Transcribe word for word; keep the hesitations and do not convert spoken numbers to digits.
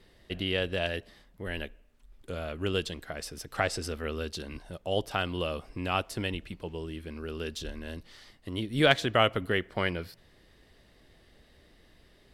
idea that we're in a uh, religion crisis, a crisis of religion, all-time low. Not too many people believe in religion. And and you, you actually brought up a great point of